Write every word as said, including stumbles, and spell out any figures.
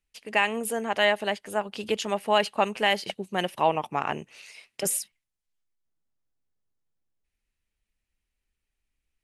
gegangen sind, hat er ja vielleicht gesagt, okay, geht schon mal vor, ich komme gleich, ich rufe meine Frau nochmal an. Das